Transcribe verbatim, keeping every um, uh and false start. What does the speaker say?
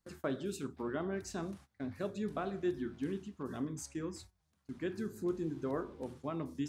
Certified User Programmer exam can help you validate your Unity programming skills to get your foot in the door of one of these